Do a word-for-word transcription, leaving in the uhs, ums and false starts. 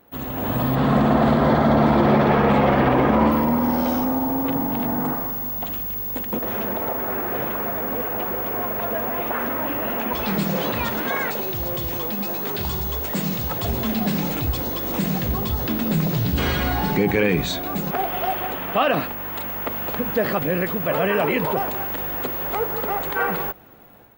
¿Qué queréis? ¡Para! Déjame recuperar el aliento.